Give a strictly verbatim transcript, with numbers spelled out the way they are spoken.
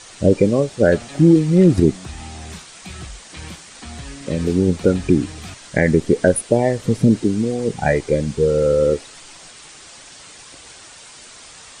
I can also add cool music and remove them too. And if you aspire for something more, I can just